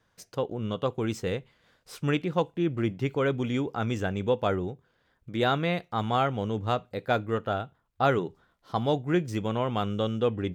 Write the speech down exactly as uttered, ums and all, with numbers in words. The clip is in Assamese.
স্বাস্থ্য উন্নত কৰিছে, স্মৃতিশক্তি বৃদ্ধি কৰে বুলিও আমি জানিব পাৰোঁ ব্যায়ামে আমাৰ মনোভাৱ, একাগ্ৰতা আৰু সামগ্ৰিক জীৱনৰ মানদণ্ড বৃদ্ধি